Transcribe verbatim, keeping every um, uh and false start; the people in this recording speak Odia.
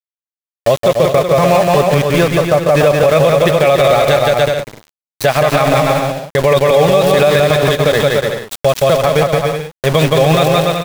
ଅଶୋକ ପ୍ରଥମ ଓ ଦ୍ୱିତୀୟ ଶତାବ୍ଦୀର ପରବର୍ତ୍ତୀ କାଳର ରାଜା ଯାହାର ନାମ କେବଳ ଗୌଣ ଶିଳାଲେଖ ଗୁଡ଼ିକରେ ସ୍ପଷ୍ଟ ଭାବେ ଏବଂ ଗୌଣ